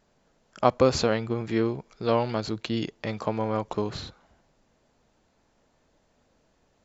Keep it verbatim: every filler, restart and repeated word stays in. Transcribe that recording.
Upper Serangoon View Lorong Marzuki and Commonwealth Close